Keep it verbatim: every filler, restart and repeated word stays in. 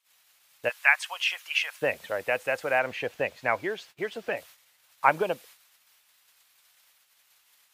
That that's what Shifty Schiff thinks, right? That's that's what Adam Schiff thinks. Now here's here's the thing. I'm gonna